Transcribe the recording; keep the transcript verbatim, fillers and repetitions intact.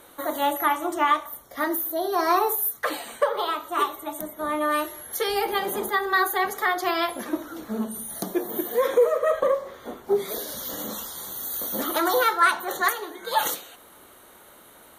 Uncle Joe's Cars and Trucks. Come see us. We have tax specials going on. Two-year, seventy-six thousand mile service contract. And we have lots of fun.